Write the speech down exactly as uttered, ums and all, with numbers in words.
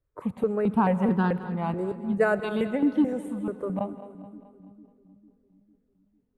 Kurtulmayı tercih ederdim yani. Mücadele edeyim ki şu sızıntıdan.